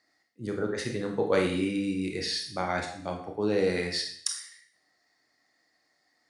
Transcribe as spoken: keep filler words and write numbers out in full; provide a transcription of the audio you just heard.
Yo creo que sí tiene un poco ahí, es, va, va un poco de...